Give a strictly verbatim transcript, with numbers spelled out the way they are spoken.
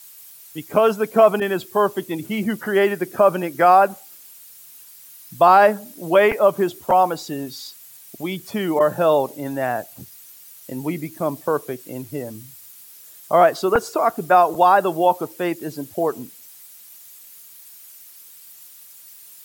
Because the covenant is perfect, and he who created the covenant, God, by way of his promises, we too are held in that, and we become perfect in him. All right, so let's talk about why the walk of faith is important.